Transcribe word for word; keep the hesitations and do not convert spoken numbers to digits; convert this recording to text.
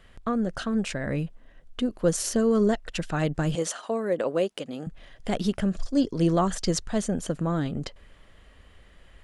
On the contrary, Duke was so electrified by his horrid awakening that he completely lost his presence of mind.